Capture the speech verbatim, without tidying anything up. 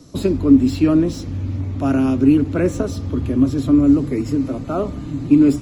En condiciones para abrir presas, porque además eso no es lo que dice el tratado, y nuestra